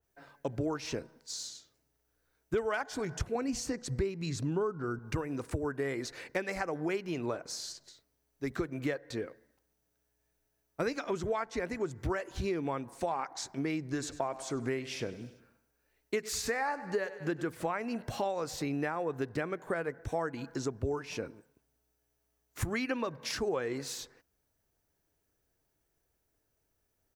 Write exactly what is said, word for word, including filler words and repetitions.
abortions. There were actually twenty-six babies murdered during the four days, and they had a waiting list they couldn't get to. I think I was watching, I think it was Brett Hume on Fox made this observation. It's sad that the defining policy now of the Democratic Party is abortion. Freedom of choice